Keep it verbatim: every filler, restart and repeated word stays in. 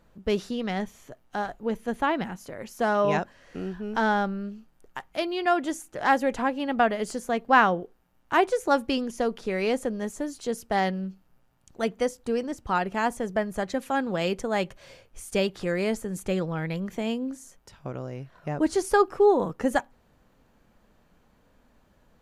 behemoth uh, with the Thigh Master. So, yep. mm-hmm. um, and you know, just as we're talking about it, it's just like, wow, I just love being so curious. And this has just been like this, doing this podcast has been such a fun way to like stay curious and stay learning things. Totally. Yeah. Which is so cool. Cause I,